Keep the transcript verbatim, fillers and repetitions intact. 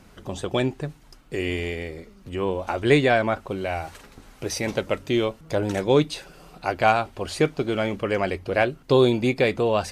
consecuente. Eh, yo hablé ya además con la presidenta del partido, Carolina Goich. Acá, por cierto, que no hay un problema electoral. Todo indica y todo hace